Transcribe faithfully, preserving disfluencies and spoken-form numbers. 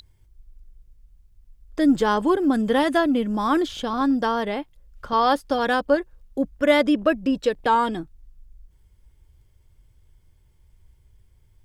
तंजावुर मंदरै दा निर्माण शानदार ऐ, खास तौरा पर उप्परै दी बड्डी चट्टान।